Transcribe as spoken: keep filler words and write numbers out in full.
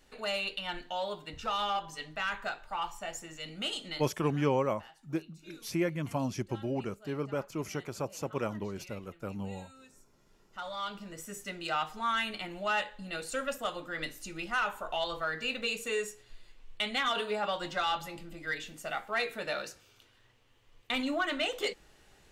way and all of the jobs and backup processes and maintenance. Vad ska de göra? Det, segern fanns ju på bordet. Det är väl bättre att försöka satsa på den då istället än att... How long can the system be offline, and what, you know, service level agreements do we have for all of our databases? And now do we have all the jobs and configuration set up right for those? And you want to make it